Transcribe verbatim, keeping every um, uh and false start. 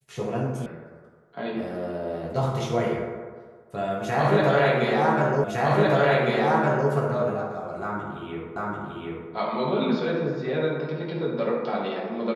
في شغلانتي ايوه. آه، ضغط شويه. فمش عارف اقول لك انت على رايك ايه، حاجه اعمل مش عارف اقول لك انت على رايك ايه حاجه اعمل اوفر ده ولا لا، ولا اعمل ايه ولا اعمل ايه. آه، موضوع المسؤوليات الزياده انت كده كده اتدربت عليها، هم